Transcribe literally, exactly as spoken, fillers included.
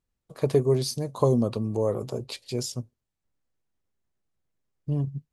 kategorisine koymadım bu arada açıkçası. Hı.